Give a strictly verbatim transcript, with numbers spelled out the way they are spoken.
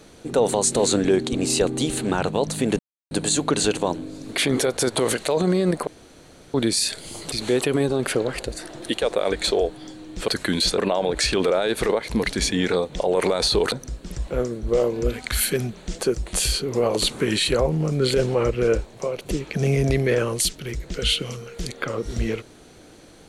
Het alvast als een leuk initiatief, maar wat vinden de bezoekers ervan? Ik vind dat het over het algemeen goed is. Het is beter mee dan ik verwacht had. Ik had eigenlijk zo voor de kunst voornamelijk schilderijen verwacht, maar het is hier uh, allerlei soorten. Uh, wel, ik vind het wel speciaal, maar er zijn maar uh, een paar tekeningen die mij aanspreken persoonlijk. Ik hou het meer